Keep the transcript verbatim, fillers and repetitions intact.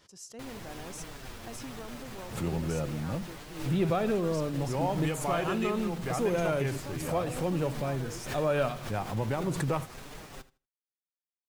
führen werden. Ne? Wir beide oder noch ja, mit wir zwei beide anderen? Nehmen, wir Achso, ja, ich, ich, ich freue freu mich auf beides. Aber ja. Ja, aber wir haben uns gedacht,